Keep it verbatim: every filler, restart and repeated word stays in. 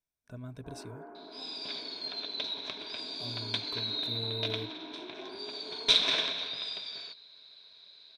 está más depresivo. Y con que